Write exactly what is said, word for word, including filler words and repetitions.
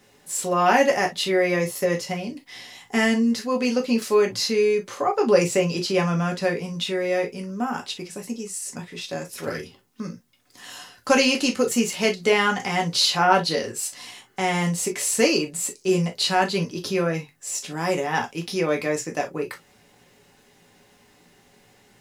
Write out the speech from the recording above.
slide at Juryo thirteen, and we'll be looking forward to probably seeing Ichi Yamamoto in Juryo in March, because I think he's Makushita three. Hmm. Koriyuki puts his head down and charges, and succeeds in charging Ikkyoi straight out. Ikkyoi goes with that weak